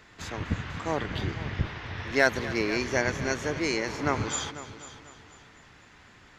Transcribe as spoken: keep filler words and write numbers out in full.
Są korki. Wiatr wieje i zaraz nas zawieje znowuż.